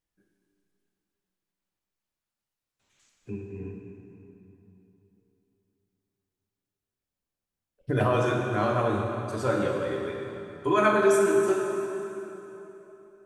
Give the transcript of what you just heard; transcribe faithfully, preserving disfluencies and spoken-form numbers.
然后就然后他们就算有了也没，不过他们就是这